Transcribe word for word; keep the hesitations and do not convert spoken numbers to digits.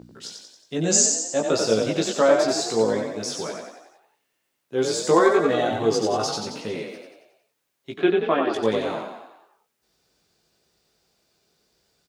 In this episode, he describes his story this way. There's a story of a man who was lost in a cave. He couldn't find his way out.